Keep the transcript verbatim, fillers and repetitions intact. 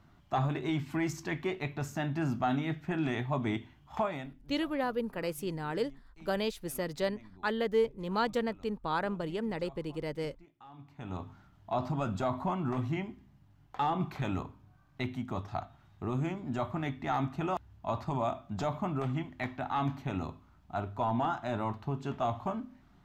তাহলে এই ஃப்ரேஸ்টাকে একটা சென்டென்ஸ் বানিয়ে ফেললে হবে திருவிழாவின் கடைசி நாளில் கணேஷ் விசர்ஜன் அல்லது நிமஜ்ஜனத்தின் பாரம்பரியம் நடைபெறுகிறது. অথবা যখন রহিম আম খেলো একই কথা রহিম যখন একটি আম খেলো অথবা যখন রহিম একটা আম খেলো আর কমা এর অর্থ হচ্ছে তখন